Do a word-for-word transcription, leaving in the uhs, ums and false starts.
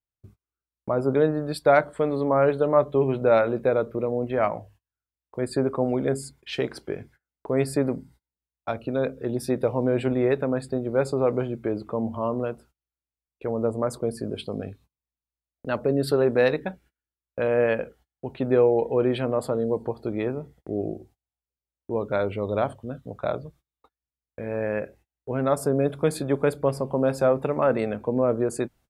mas o grande destaque foi um dos maiores dramaturgos da literatura mundial, conhecido como William Shakespeare. Conhecido, aqui ele cita Romeu e Julieta, mas tem diversas obras de peso, como Hamlet, que é uma das mais conhecidas também. Na Península Ibérica, é, o que deu origem à nossa língua portuguesa, o lugar geográfico, né, no caso, é, o Renascimento coincidiu com a expansão comercial ultramarina, como eu havia